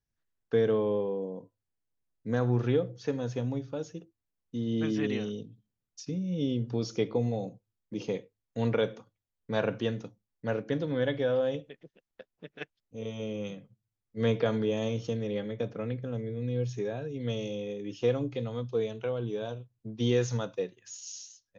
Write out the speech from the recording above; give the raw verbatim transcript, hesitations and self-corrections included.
pero me aburrió, se me hacía muy fácil ¿En serio? y sí, busqué como, dije, un reto. Me arrepiento, me arrepiento, me hubiera quedado ahí. Eh, Me cambié a ingeniería mecatrónica en la misma universidad y me dijeron que no me podían revalidar diez materias.